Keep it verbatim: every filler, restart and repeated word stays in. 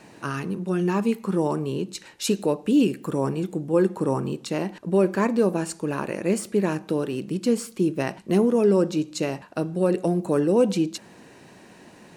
ani, bolnavii cronici și copiii cronici cu boli cronice, boli cardiovasculare, respiratorii, digestive, neurologice, boli oncologice,